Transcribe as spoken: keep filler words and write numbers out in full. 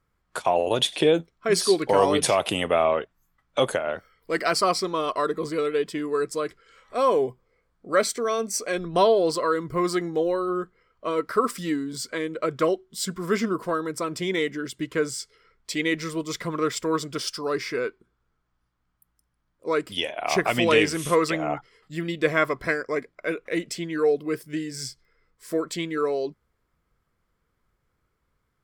college kid? High school to college. Or are we talking about... Okay. Like, I saw some uh, articles the other day, too, where it's like, oh, restaurants and malls are imposing more uh, curfews and adult supervision requirements on teenagers because teenagers will just come to their stores and destroy shit. Like, yeah, Chick-fil-A I mean, is imposing, yeah. you need to have a parent, like, an eighteen-year-old with these fourteen-year-old.